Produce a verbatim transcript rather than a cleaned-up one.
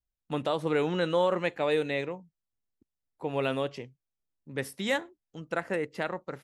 montado sobre un enorme caballo negro, como la noche. Vestía un traje de charro